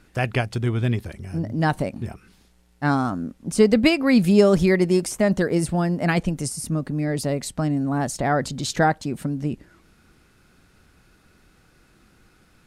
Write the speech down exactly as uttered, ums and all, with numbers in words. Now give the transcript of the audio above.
that got to do with anything? N- nothing. Yeah. Um, so the big reveal here, to the extent there is one, and I think this is smoke and mirrors, I explained in the last hour, to distract you from the